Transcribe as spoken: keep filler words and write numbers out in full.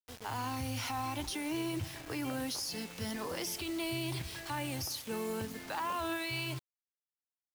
I had a dream, we were sipping whiskey neat, highest floor of the Bowery.